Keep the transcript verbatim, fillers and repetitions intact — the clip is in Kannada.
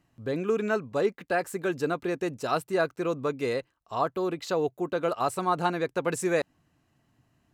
ಬೆಂಗ್ಳೂರಿನಲ್ ಬೈಕ್ ಟ್ಯಾಕ್ಸಿಗಳ್ ಜನಪ್ರಿಯತೆ ಜಾಸ್ತಿ ಆಗ್ತಿರೋದ್ ಬಗ್ಗೆ ಆಟೋ ರಿಕ್ಷಾ ಒಕ್ಕೂಟಗಳ್ ಅಸಮಾಧಾನ ವ್ಯಕ್ತಪಡ್ಸಿವೆ.